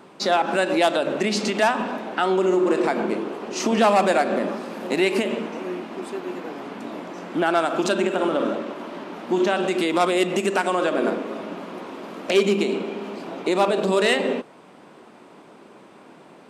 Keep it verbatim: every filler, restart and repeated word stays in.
আপনার ইয়াটা দৃষ্টিটা আঙ্গুলের উপরে থাকবে, সোজাভাবে রাখবেন, রেখে না না না কুচার দিকে তাকানো যাবে না, কুচার দিকে এভাবে এর দিকে তাকানো যাবে না, এই দিকে এভাবে ধরে